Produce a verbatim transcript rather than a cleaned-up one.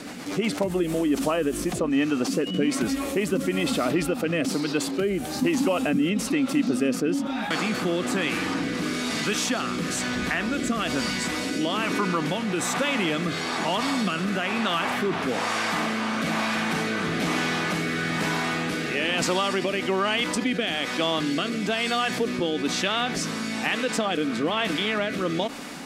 He's probably more your player that sits on the end of the set pieces. He's the finisher, he's the finesse, and with the speed he's got and the instinct he possesses. twenty fourteen, the Sharks and the Titans, live from Raymonda Stadium on Monday Night Football. Yes, hello everybody, great to be back on Monday Night Football. The Sharks and the Titans right here at Raymonda.